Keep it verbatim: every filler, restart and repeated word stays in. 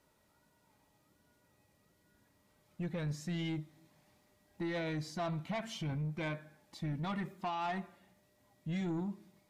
You can see there is some caption that to notify you